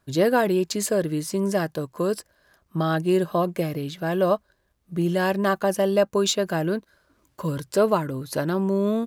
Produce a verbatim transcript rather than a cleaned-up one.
म्हजे गाडयेची सर्विसींग जातकच मागीर हो गॅरेजवालो बिलार नाका जाल्ले पयशे घालून खर्च वाडोवचो ना मूं?